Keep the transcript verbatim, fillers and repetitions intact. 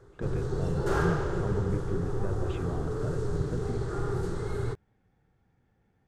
către Spania. Am vorbit despre asta și la stare sănătății.